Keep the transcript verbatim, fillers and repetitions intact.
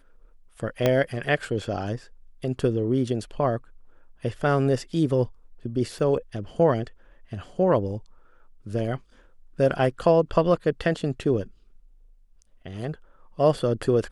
for air and exercise into the Regent's Park, I found this evil to be so abhorrent and horrible there that I called public attention to it, and also to its